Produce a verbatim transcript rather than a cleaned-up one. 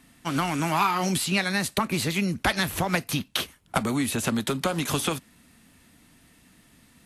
Oh non, non, ah, on me signale à l'instant qu'il s'agit d'une panne informatique. Ah bah oui, ça, ça m'étonne pas, Microsoft